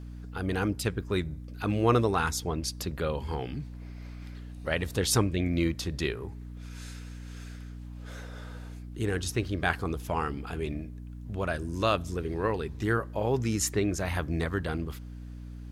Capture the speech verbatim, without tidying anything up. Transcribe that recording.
I mean, I'm typically, I'm one of the last ones to go home, right? If there's something new to do. You know, just thinking back on the farm, I mean, what I loved living rurally, there are all these things I have never done before.